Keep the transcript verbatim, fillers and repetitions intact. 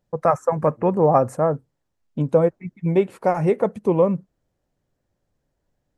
rotação para todo lado, sabe? Então ele tem que meio que ficar recapitulando